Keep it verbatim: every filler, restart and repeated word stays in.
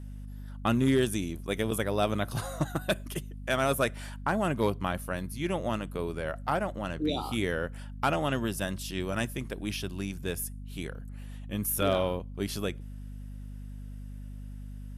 on New Year's Eve. Like, it was like eleven o'clock. And I was like, I want to go with my friends. You don't want to go there. I don't want to be yeah. here. I don't want to resent you. And I think that we should leave this here. And so yeah. we should like